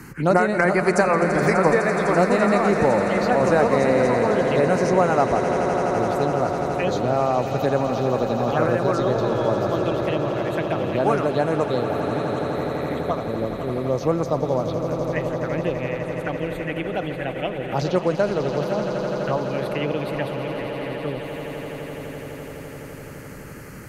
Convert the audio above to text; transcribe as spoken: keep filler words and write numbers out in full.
No, no, tiene, no hay que fichar a los veinticinco. No tienen, no tienen equipo, o sea que, que no se suban a la par. Pues ya ofreceremos nosotros lo que tenemos que ofrecer. Si ¿Cuántos queremos dar? Exactamente. Ya, bueno. no es, ya no es lo que era. ¿eh? Los, los sueldos tampoco van a ser. Exactamente, que están por sin equipo también será por algo. ¿no? ¿Has hecho cuentas de lo que cuesta? No, pero es que yo creo que sí las son.